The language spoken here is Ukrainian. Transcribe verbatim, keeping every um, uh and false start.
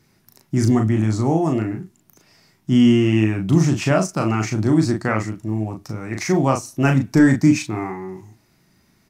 із мобілізованими. І дуже часто наші друзі кажуть, ну от, якщо у вас навіть теоретично